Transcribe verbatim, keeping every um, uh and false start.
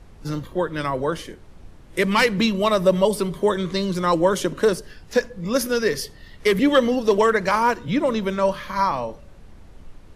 is important in our worship. It might be one of the most important things in our worship, because t- listen to this. If you remove the word of God, you don't even know how